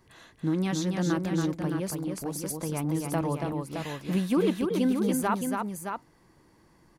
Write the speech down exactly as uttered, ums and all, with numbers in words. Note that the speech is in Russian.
но неожиданно отменил поездку по состоянию здоровья. В июле Пекин внезапно